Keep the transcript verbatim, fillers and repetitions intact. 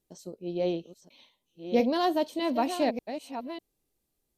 jsou i jejich. Jakmile začne vaše